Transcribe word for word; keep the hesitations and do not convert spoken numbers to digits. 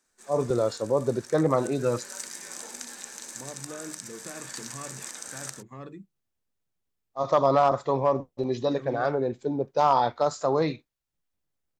ارض العصابات ده بيتكلم عن ايه ده يا اسطى؟ ماب لاند، لو تعرف توم هاردي، تعرف توم هاردي؟ اه طبعا اعرف توم هاردي، مش ده اللي كان هو عامل الفيلم بتاع كاستاوي؟